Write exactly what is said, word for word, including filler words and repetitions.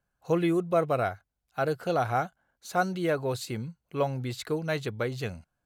Hollywood Barbara आरो खोलाहा सान डियागसिम लं बिचखौ नायजोबबाय जों